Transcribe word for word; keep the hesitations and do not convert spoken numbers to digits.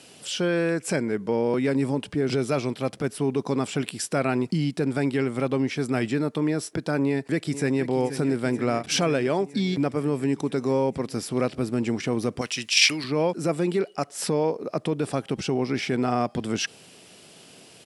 ceny, bo ja nie wątpię, że zarząd Radpecu dokona wszelkich starań i ten węgiel w Radomiu się znajdzie. Natomiast pytanie, w jakiej cenie, bo ceny węgla szaleją i na pewno w wyniku tego procesu Radpec będzie musiał zapłacić dużo za węgiel, a co, a to de facto przełoży się na podwyżki.